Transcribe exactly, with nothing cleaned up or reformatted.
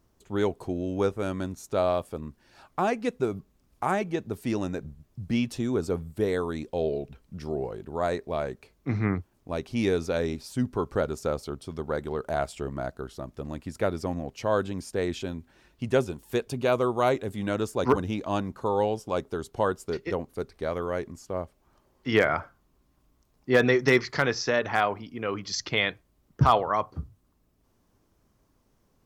real cool with him and stuff. And I get the I get the feeling that B two is a very old droid, right? Like, mm-hmm. like he is a super predecessor to the regular Astromech or something. Like he's got his own little charging station. He doesn't fit together right. If you notice, like when he uncurls, like there's parts that it, don't fit together right and stuff. Yeah. Yeah, and they, they've kind of said how he, you know, he just can't power up.